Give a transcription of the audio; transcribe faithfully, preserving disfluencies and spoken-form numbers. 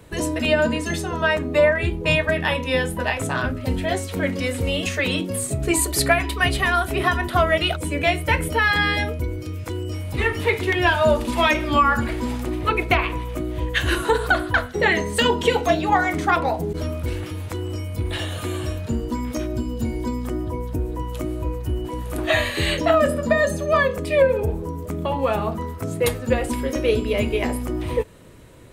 This video, these are some of my very favorite ideas that I saw on Pinterest for Disney treats. Please subscribe to my channel if you haven't already. See you guys next time. Get a picture of that little fight mark. Look at that. That is so cute, but you are in trouble. That was the best one too. Oh well, save the best for the baby, I guess.